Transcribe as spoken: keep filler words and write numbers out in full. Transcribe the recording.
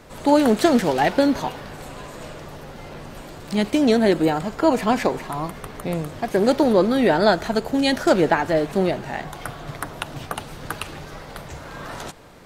多用正手来奔跑。你看丁宁他就不一样，他胳膊长手长，嗯，他整个动作抡圆了，他的空间特别大，在中远台。